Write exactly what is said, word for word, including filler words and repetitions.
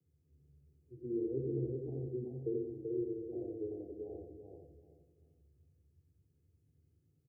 The original concrete station building has been